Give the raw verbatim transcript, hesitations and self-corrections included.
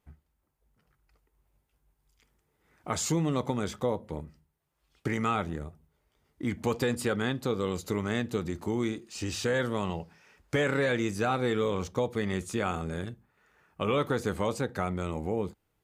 Assumono come scopo primario il potenziamento dello strumento di cui si servono per realizzare il loro scopo iniziale, allora queste forze cambiano volto.